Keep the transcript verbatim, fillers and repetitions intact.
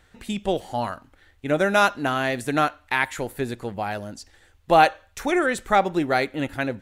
people harm. You know, they're not knives. They're not actual physical violence. But Twitter is probably right in a kind of